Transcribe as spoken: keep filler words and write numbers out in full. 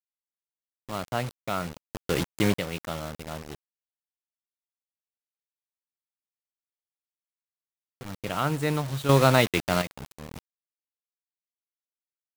まあ短期間ちょっと行ってみてもいいかなって感じ。だけど安全の保証がないといかないかもしれない。